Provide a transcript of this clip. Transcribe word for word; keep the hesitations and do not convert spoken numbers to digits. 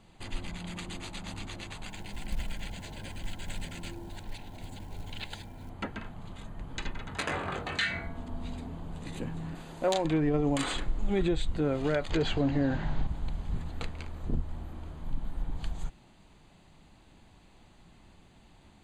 Okay, I won't do the other ones. Let me just uh, wrap this one here.